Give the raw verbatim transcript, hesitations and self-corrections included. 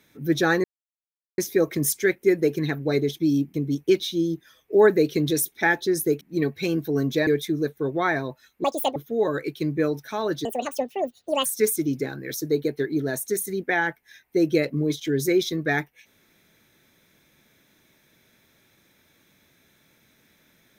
Vaginas feel constricted. They can have whitish, be can be itchy, or they can just patches. They you know painful in general to lift for a while. Like you said before, it can build collagen, so it helps to improve elasticity down there. So they get their elasticity back. They get moisturization back.